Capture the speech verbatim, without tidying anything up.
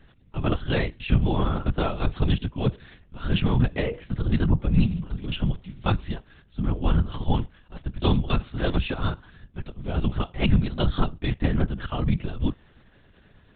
אבל אחרי שבוע אתה רץ חמש דקות, ואחרי שבוע ב-X אתה רצית בפנים, אז יש לך מוטיבציה. זאת אומרת, וואלה, נכון, אז אתה פתאום רץ רבע שעה, ואז הוא בכלל, היי, גם ירדה לך בטן, ואתה בכלל בהתלהבות.